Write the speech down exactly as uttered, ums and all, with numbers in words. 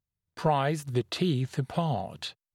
prized the teeth apart.